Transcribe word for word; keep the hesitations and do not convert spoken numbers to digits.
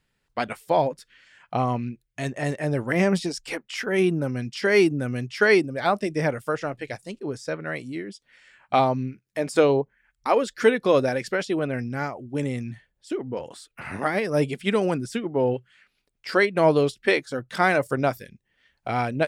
by default. Um, and, and, and the Rams just kept trading them and trading them and trading them. I don't think they had a first round pick. I think it was seven or eight years. Um, and so I was critical of that, especially when they're not winning Super Bowls, right? Like if you don't win the Super Bowl, trading all those picks are kind of for nothing. Uh,